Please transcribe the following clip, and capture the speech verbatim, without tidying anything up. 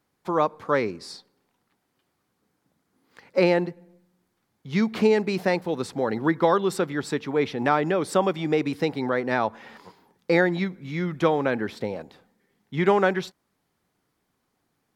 offer up praise. And you can be thankful this morning, regardless of your situation. Now, I know some of you may be thinking right now, Aaron, you, you don't understand. You don't understand